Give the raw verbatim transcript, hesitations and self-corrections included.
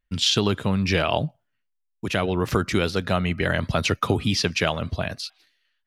silicone gel, which I will refer to as the gummy bear implants or cohesive gel implants.